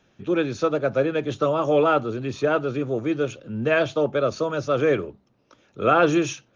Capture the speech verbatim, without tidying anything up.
Prefeitura de Santa Catarina que estão arroladas, iniciadas e envolvidas nesta Operação Mensageiro. Lages,